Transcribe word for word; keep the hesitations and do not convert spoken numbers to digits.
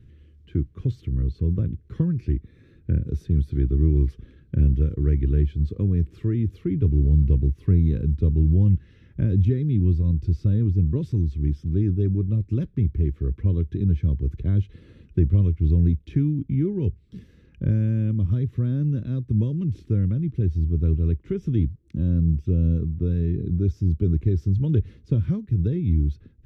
to customers. So that currently uh, seems to be the rules and uh, regulations. oh eight three, three one one, three three one one. Uh, Jamie was on to say, I was in Brussels recently, they would not let me pay for a product in a shop with cash. The product was only two euro. Um, hi Fran, at the moment there are many places without electricity, and uh, they, this has been the case since Monday. So how can they use